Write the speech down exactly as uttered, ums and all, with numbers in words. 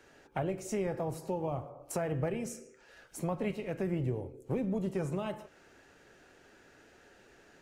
Алексея Толстого «Царь Борис», смотрите это видео. Вы будете знать,